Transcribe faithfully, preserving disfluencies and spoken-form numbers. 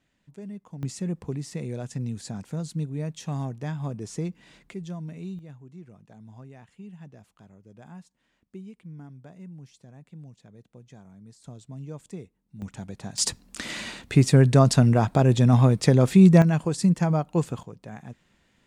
معاون کمیسر پلیس ایالت نیو ساوت ولز میگوید چهارده حادثه که جامعه یهودی را در ماه‌های اخیر هدف قرار داده است به یک منبع مشترک مرتبط با جرایم سازمان یافته مرتبط است. پیتر داتون رهبر جناح ائتلافی در نخستین توقف خود در